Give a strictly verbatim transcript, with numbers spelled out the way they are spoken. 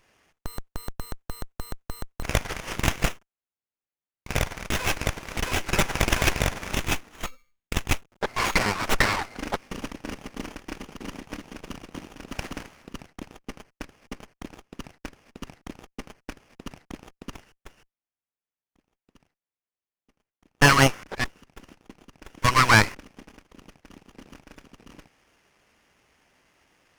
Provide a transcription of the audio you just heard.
On my way.